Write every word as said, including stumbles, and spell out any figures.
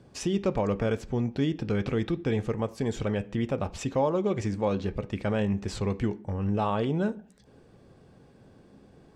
Sito paolo perez punto it, dove trovi tutte le informazioni sulla mia attività da psicologo, che si svolge praticamente solo più online.